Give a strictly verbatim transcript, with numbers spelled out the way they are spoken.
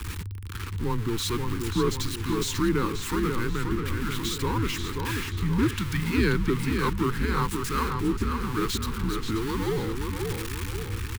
Long Bill suddenly thrust his bill straight out in front of him, and in Peter's astonishment, he lifted the end of the upper half without opening the rest of his bill at all.